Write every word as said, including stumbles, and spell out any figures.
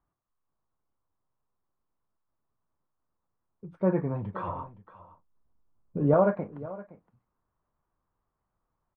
使いたくないのか。柔らかい。柔らかい。